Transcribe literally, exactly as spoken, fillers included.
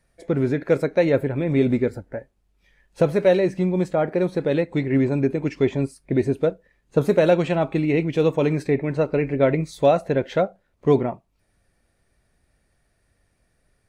इस पर विजिट कर सकता है या फिर हमें मेल भी कर सकता है। सबसे पहले स्कीम को हम स्टार्ट करें उससे पहले क्विक रिवीजन देते हैं कुछ क्वेश्चंस के बेसिस पर। सबसे पहला क्वेश्चन आपके लिए है, which of the following statements are correct regarding स्वास्थ्य रक्षा प्रोग्राम।